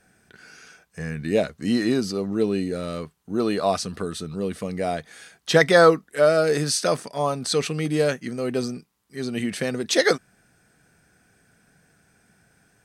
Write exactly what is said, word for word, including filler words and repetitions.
And yeah, he is a really, uh, really awesome person, really fun guy. Check out uh, his stuff on social media, even though he doesn't, he isn't a huge fan of it. Check out